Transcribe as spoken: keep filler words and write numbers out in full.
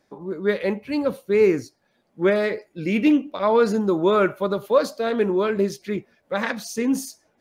we're entering a phase where leading powers in the world, for the first time in world history, perhaps since